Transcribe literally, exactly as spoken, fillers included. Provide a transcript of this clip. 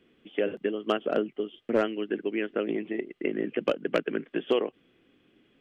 oficial de los más altos rangos del gobierno estadounidense en el Departamento de Tesoro.